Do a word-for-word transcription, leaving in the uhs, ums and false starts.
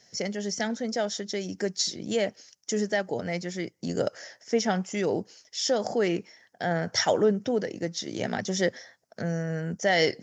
现在就是乡村教师这一个职业，就是在国内就是一个非常具有社会嗯、呃、讨论度的一个职业嘛，就是嗯，在